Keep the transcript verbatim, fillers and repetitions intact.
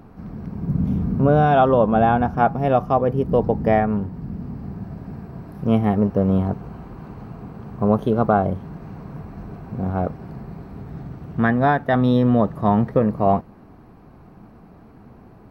เมื่อเราโหลดมาแล้วนะครับให้เราเข้าไปที่ตัวโปรแกรมนี่ฮะเป็นตัวนี้ครับผมก็คลิกเข้าไปนะครับมันก็จะมีโหมดของส่วนของ